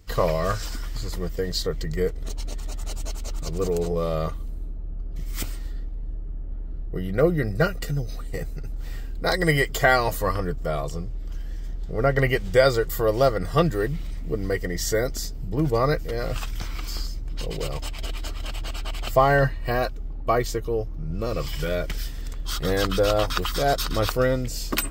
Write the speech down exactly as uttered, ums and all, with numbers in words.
car. This is where things start to get a little, uh, where you know you're not going to win. Not going to get Cal for one hundred thousand dollars. We're not going to get Desert for eleven hundred dollars. Wouldn't make any sense. Bluebonnet, yeah. Oh well. Fire, hat, bicycle, none of that. And uh, with that, my friends,